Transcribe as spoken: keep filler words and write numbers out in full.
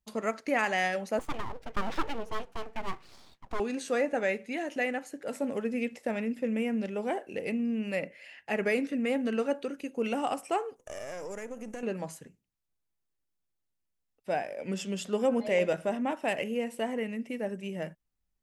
اتفرجتي على مسلسل كان حاجة مسلسل كده طويل شوية تبعتيه، هتلاقي نفسك اصلا اوريدي جبتي ثمانين في المية من اللغة، لان أربعين في المية من اللغة التركي كلها اصلا آه، قريبة جدا للمصري. فمش مش لغة متعبة، ايوه. فاهمة؟ فهي سهل ان انتي تاخديها.